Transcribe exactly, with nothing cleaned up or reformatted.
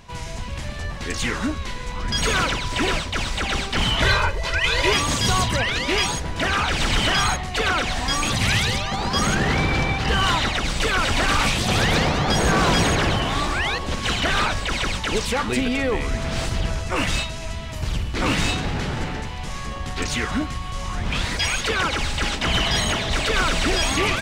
It's your... Stop it! It's up to you! It's your...